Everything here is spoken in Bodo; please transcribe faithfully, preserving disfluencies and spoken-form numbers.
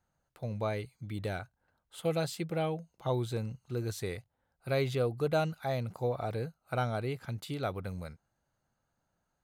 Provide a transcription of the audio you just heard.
फंबाय, बिदा सदाशिवराव भाऊजों लोगोसे रायजोआव गोदान आयेनख' आरो राङारि खान्थि लाबोदोंमोन।